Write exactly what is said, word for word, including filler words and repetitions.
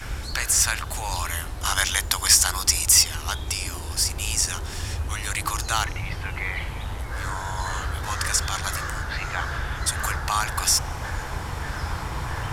Pezza il cuore aver letto questa notizia. Addio Sinisa, voglio ricordarti, visto che il mio, il mio podcast parla di musica, su quel palco